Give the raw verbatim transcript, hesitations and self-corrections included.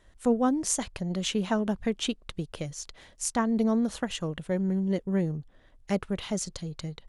For one second, as she held up her cheek to be kissed, standing on the threshold of her moonlit room, Edward hesitated.